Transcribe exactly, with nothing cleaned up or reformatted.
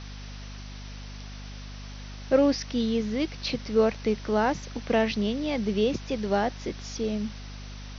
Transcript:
Русский язык, четвертый класс, упражнение двести двадцать семь.